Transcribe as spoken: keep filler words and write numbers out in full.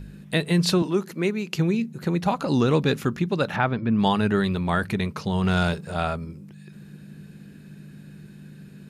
And, and so, Luke, maybe can we can we talk a little bit for people that haven't been monitoring the market in Kelowna? Um,